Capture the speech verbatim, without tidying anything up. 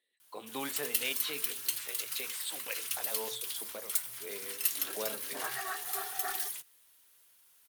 con dulce de leche, que el dulce de leche es súper empalagoso, súper eh, fuerte.